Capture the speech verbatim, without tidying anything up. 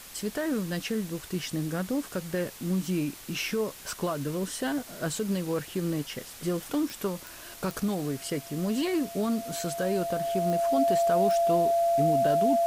Цветаева в начале двухтысячных годов, когда музей еще складывался, особенно его архивная часть. Дело в том, что, как новый всякий музей, он создает архивный фонд из того, что ему дадут